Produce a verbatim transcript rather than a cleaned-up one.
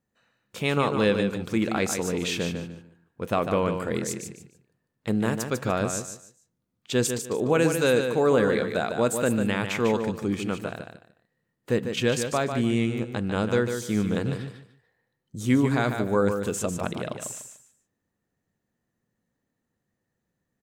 cannot live in complete isolation without going crazy. And that's because, just what is the corollary of that? What's the natural conclusion of that? That just by being another human, you have worth to somebody else.